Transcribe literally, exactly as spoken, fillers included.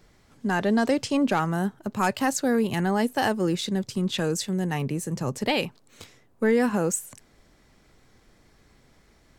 Not Another Teen Drama, a podcast where we analyze the evolution of teen shows from the nineties until today. We're your hosts.